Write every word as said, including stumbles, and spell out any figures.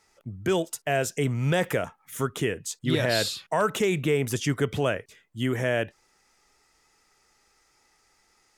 built as a mecca for kids. You yes. had arcade games that you could play. You had